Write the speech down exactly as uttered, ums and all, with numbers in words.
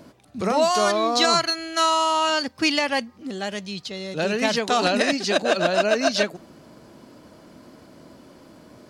Pronto? Buongiorno, qui la, ra- la radice la di radice, la radice, la radice